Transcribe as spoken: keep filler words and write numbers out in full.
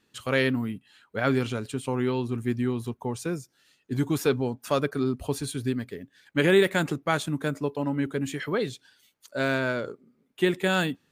اخرين ويعاود يرجع للتوتوريالز والفيديوز والكورسز دوكو سي بون طفى داك البروسيسوس ديما كاين. مي غير الا كانت الباشن وكانت لوطونومي وكانوا شي حوايج آه كيلكان